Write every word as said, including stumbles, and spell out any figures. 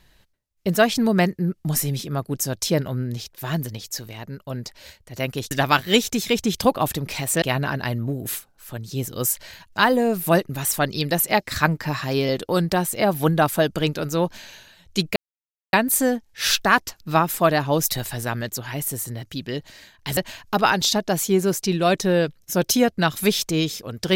In solchen Momenten muss ich mich immer gut sortieren, um nicht wahnsinnig zu werden. Und da denke ich, da war richtig, richtig Druck auf dem Kessel. Gerne an einen Move von Jesus. Alle wollten was von ihm, dass er Kranke heilt und dass er Wunder vollbringt und so. Die ganze Stadt war vor der Haustür versammelt, so heißt es in der Bibel. Also, aber anstatt dass Jesus die Leute sortiert nach wichtig und dringend,